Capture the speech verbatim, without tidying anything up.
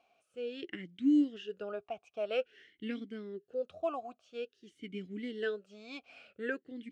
À Dourges, dans le Pas-de-Calais, lors d'un contrôle routier qui s'est déroulé lundi. Le conducteur